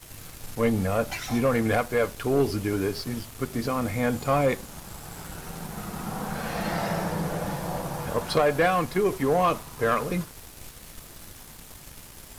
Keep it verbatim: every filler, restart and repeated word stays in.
wing nuts. You don't even have to have tools to do this. You just put these on hand tight. Upside down too if you want, apparently.